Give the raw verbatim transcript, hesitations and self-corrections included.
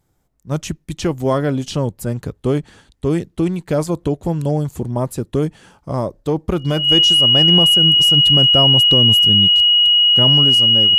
Значи пича влага лична оценка. Той, той, той ни казва толкова много информация. Той, а, той предмет вече за мен има сен, сентиментална стойност, Ники. Камо ли за него?